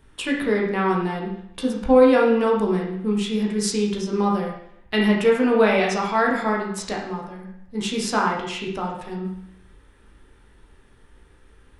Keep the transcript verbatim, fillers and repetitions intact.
trickered now and then to the poor young nobleman whom she had received as a mother, and had driven away as a hard-hearted stepmother, and she sighed as she thought of him.